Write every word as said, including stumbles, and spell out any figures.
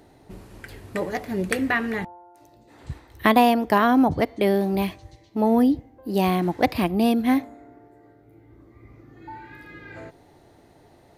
một ít hành tím băm nè. Ở đây em có một ít đường nè, muối và một ít hạt nêm ha.